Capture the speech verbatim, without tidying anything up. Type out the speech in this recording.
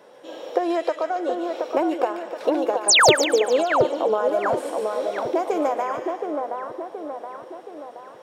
というところに何か意味が隠されているように思われます。なぜなら